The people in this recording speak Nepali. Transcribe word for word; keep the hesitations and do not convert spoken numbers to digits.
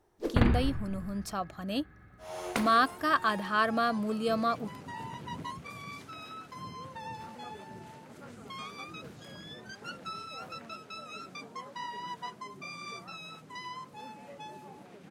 किन्दै हुनुहुन्छ भने मागका आधारमा मूल्यमा